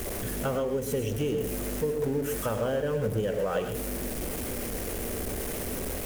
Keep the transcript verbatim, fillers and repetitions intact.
aɣawas ajdid ur k-wufqeɣ ara di ṛṛay.